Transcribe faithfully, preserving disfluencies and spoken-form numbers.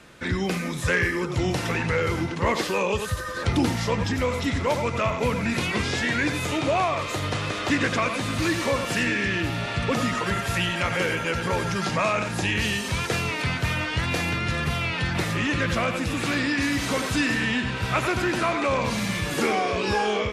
U muzeju odvukli me u prošlost, dušom džinovskih robota oni srušili su vlast. Ti dečaci su zlikovci, od njihovih sina mene prođu žmarci. Ti dečaci su zlikovci, a sad svi za mnom zlo.